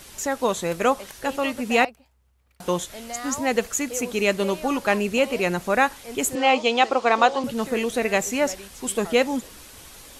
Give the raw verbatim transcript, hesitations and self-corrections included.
εξακόσια ευρώ καθ' όλη τη διάρκεια. Στη συνέντευξή της, η κυρία Αντωνοπούλου κάνει ιδιαίτερη αναφορά και στη νέα γενιά προγραμμάτων κοινοφελούς εργασίας που στοχεύουν